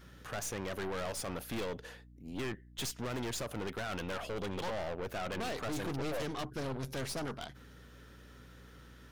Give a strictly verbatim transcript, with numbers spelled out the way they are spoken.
pressing everywhere else on the field, you're just running yourself into the ground, and they're holding the ball without any right. pressing. You could leave him up there with their center back.